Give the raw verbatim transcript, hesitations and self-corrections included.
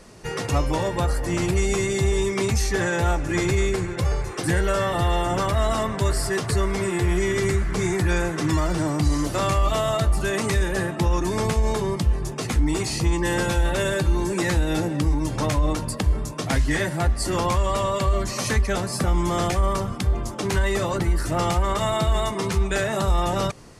هوا وقتی میشه ابری دلم واسه تو میگیره منم اون قطره بارون که میشینه روی موهات اگه حتی شکستم من نیاری خم به